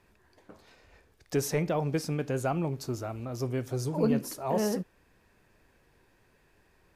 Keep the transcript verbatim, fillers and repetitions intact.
Das hängt auch ein bisschen mit der Sammlung zusammen. Also wir versuchen Und, jetzt aus... Äh